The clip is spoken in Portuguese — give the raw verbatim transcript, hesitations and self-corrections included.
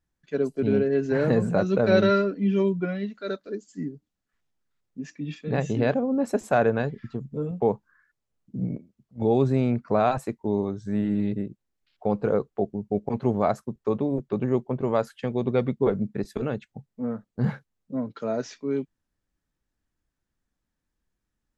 que era o Pedro era Sim, reserva, mas o exatamente. cara, em jogo grande, o cara aparecia. Isso que Né? E diferencia. era o necessário, né? Tipo, Né? pô, gols em clássicos e contra, pô, pô, contra o Vasco, todo, todo jogo contra o Vasco tinha gol do Gabigol. É impressionante, pô. Ah, não, clássico, eu